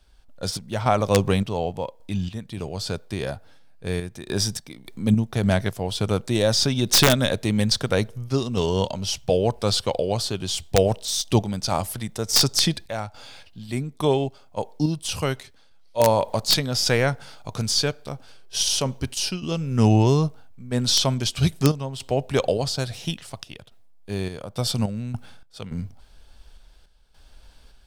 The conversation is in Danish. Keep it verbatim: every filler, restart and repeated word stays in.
Altså, jeg har allerede rantet over, hvor elendigt oversat det er. Øh, det, altså, det, men nu kan jeg mærke, at jeg fortsætter. Det er så irriterende, at det er mennesker, der ikke ved noget om sport, der skal oversætte sportsdokumentar, fordi der så tit er lingo og udtryk og, og ting og sager og koncepter, som betyder noget, men som, hvis du ikke ved noget om sport, bliver oversat helt forkert. Øh, og der er så nogen, som...